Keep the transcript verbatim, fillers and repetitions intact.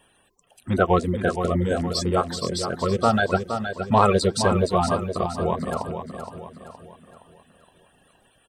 mitä voisimme käsitellä myöhemmissä jaksoissa. Ja koitetaan näitä, näitä mahdollisuuksia mukaan ottaa huomioon.